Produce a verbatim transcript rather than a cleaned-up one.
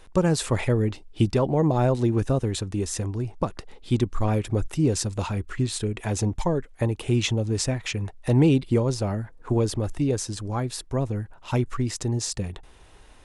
But as for Herod, he dealt more mildly with others of the assembly, but he deprived Matthias of the high priesthood as in part an occasion of this action, and made Joazar, who was Matthias's wife's brother, high priest in his stead.